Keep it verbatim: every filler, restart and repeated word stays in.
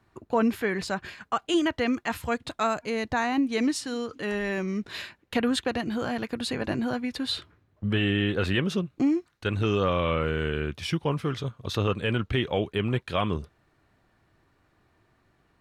grundfølelser. Og en af dem er frygt, og øh, der er en hjemmeside. Øh, kan du huske, hvad den hedder, eller kan du se, hvad den hedder, Vitus? Ved, altså hjemmesiden? Mm. Den hedder øh, De syv grundfølelser, og så hedder den N L P og emnegrammet.